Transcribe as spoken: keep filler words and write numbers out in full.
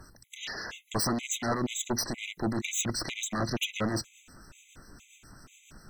Poslanik Národnej skupštiny Republiky Srbskej smátra činnosť